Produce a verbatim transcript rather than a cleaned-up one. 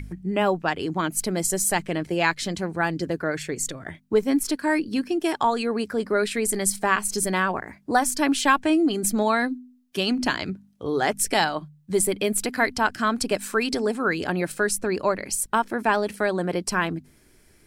Nobody wants to miss a second of the action to run to the grocery store. With Instacart, you can get all your weekly groceries in as fast as an hour. Less time shopping means more game time. Let's go. Visit instacart dot com to get free delivery on your first three orders. Offer valid for a limited time.